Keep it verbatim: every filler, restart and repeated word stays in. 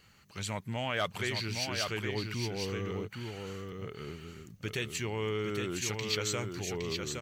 présentement et après présentement, je, je, je ferai le retour, je, je ferai le retour euh, euh, peut-être sur, euh, peut-être sur Kinshasa pour, pour Kinshasa